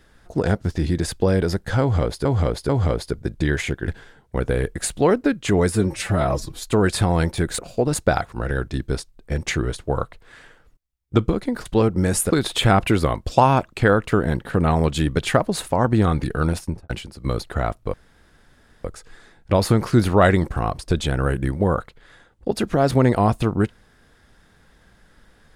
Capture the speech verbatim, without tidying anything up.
Cool empathy he displayed as a co-host, oh-host, oh-host of the Dear Sugar, where they explored the joys and trials of storytelling to hold us back from writing our deepest and truest work. The book Explode Myths includes chapters on plot, character, and chronology, but travels far beyond the earnest intentions of most craft books. It also includes writing prompts to generate new work. Pulitzer Prize-winning author Rich